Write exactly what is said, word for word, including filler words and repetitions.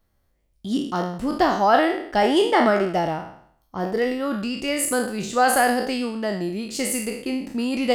ಈ ಅದ್ಭುತ ಹಾರನ್ ಕೈಯಿಂದ ಮಾಡಿದ್ದಾರಾ? ಅದ್ರಲ್ಲಿರೋ ಡೀಟೇಲ್ಸ್ ಮತ್ತು ವಿಶ್ವಾಸಾರ್ಹತೆಯು ನಾನ್ ನಿರೀಕ್ಷಿಸಿದ್ದಕ್ಕಿಂತ ಮೀರಿದೆ.